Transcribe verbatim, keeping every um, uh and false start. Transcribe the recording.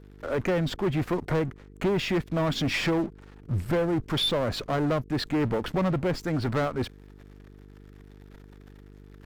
again, squidgy foot peg, gear shift nice and short, very precise. I love this gearbox. One of the best things about this